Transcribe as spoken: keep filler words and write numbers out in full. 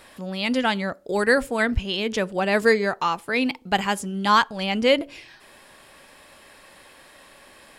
landed on your order form page of whatever you're offering, but has not landed